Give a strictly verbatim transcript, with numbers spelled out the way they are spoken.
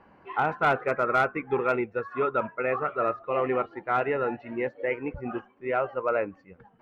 Ha estat catedràtic d'Organització d'Empresa de l'Escola Universitària d'Enginyers Tècnics Industrials de València.